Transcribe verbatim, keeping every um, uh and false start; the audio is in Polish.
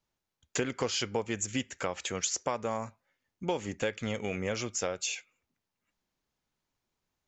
Tylko szybowiec Witka wciąż spada, bo Witek nie umie rzucać.